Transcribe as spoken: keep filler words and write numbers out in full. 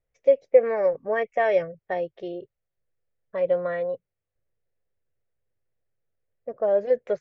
してきても燃えちゃうやん、待機入る前に。だからずっと